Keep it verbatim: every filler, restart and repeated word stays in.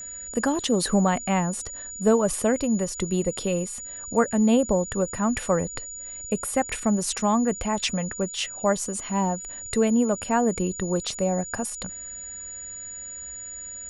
The gauchos whom I asked, though asserting this to be the case, were unable to account for it, except from the strong attachment which horses have to any locality to which they are accustomed.